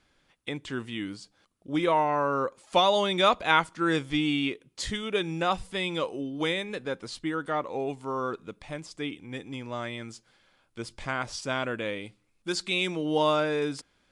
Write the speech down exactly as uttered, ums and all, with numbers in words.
interviews. We are following up after the two to nothing win that the Spirit got over the Penn State Nittany Lions this past Saturday. This game was